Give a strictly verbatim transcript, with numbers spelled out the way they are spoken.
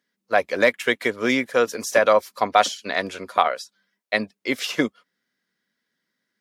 like electric vehicles instead of combustion engine cars. And if you